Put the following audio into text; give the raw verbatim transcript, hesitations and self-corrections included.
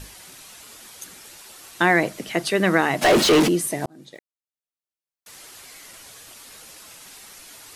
All right, The Catcher in the Rye by J D Salinger.